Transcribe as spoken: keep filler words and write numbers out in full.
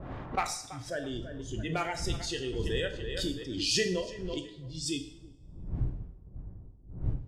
parce qu'il fallait se débarrasser de Thierry Robert, qui était gênant et qui disait